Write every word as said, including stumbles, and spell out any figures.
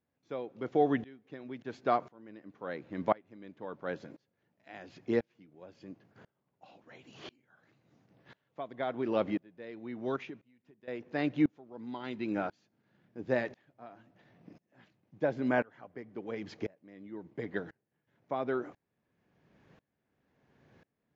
So before we do, can we just stop for a minute and pray? Invite him into our presence as if he wasn't already here. Father God, we love you today. We worship you today. Thank you for reminding us that uh, it doesn't matter how big the waves get, man, you're bigger. Father,